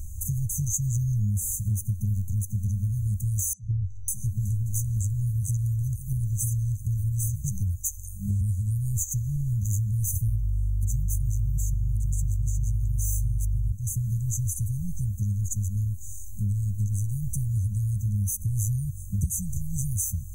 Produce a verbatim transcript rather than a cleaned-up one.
Descentralização